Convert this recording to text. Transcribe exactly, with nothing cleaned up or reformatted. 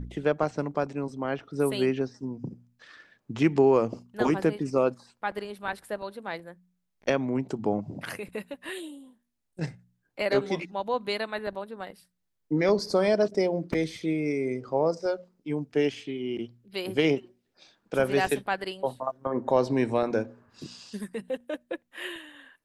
tiver passando Padrinhos Mágicos, eu Sim. vejo assim, de boa. Não, Oito Padrinhos, episódios. Padrinhos Mágicos é bom demais, né? É muito bom. Era eu queria... uma bobeira, mas é bom demais. Meu sonho era ter um peixe rosa e um peixe verde, verde pra se ver se ele transformavam em Cosmo e Wanda.